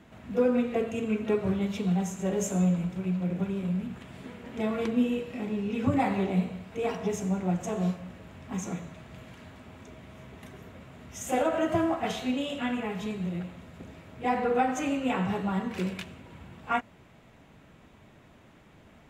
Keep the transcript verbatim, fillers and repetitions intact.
दोन मिनटं तीन मिनटं बोलण्याची मला जरा सवय नाही, थोडी बडबडी आहे मी, त्यामुळे मी लिहून आणलेलं आहे ते आपल्यासमोर वाचावं असं वाटतं. सर्वप्रथम अश्विनी आणि राजेंद्र या दोघांचेही मी आभार मानते.